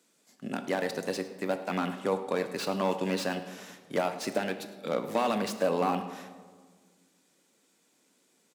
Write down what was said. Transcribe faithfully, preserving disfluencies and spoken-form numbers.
Järjestöt esittivät tämän joukkoirtisanoutumisen ja sitä nyt valmistellaan.